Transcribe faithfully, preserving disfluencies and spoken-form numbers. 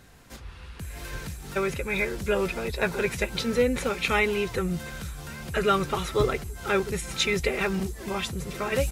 I always get my hair blow dried. I've got extensions in, so I try and leave them as long as possible. Like I, this is Tuesday, I haven't washed them since Friday.